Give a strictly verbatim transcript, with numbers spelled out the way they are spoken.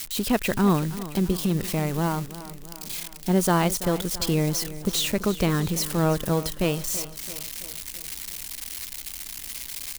She kept her own, and became it very well. And his eyes filled with tears, which trickled down his furrowed old face.